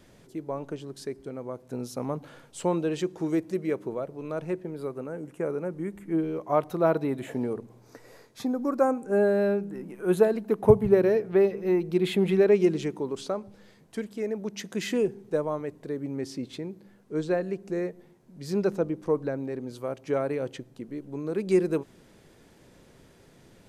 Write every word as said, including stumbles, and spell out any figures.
Ki bankacılık sektörüne baktığınız zaman son derece kuvvetli bir yapı var. Bunlar hepimiz adına, ülke adına büyük e, artılar diye düşünüyorum. Şimdi buradan e, özellikle KOBİ'lere ve e, girişimcilere gelecek olursam, Türkiye'nin bu çıkışı devam ettirebilmesi için özellikle bizim de tabii problemlerimiz var, cari açık gibi. Bunları geride